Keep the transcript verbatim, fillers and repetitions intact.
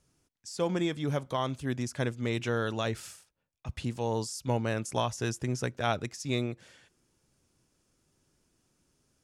so many of you have gone through these kind of major life upheavals, moments, losses, things like that, like seeing